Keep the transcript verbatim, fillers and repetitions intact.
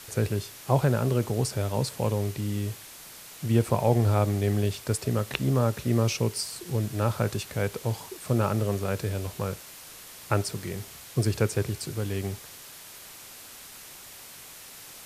Tatsächlich. Auch eine andere große Herausforderung, die wir vor Augen haben, nämlich das Thema Klima, Klimaschutz und Nachhaltigkeit auch von der anderen Seite her nochmal anzugehen und sich tatsächlich zu überlegen,